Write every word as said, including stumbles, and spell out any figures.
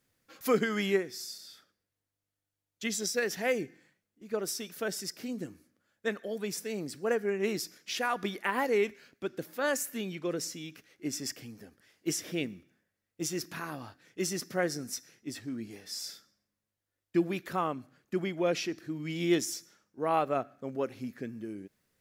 for who he is. Jesus says, hey, you got to seek first his kingdom. Then all these things, whatever it is, shall be added. But the first thing you got to seek is his kingdom, is him, is his power, is his presence, is who he is. Do we come, do we worship who he is rather than what he can do?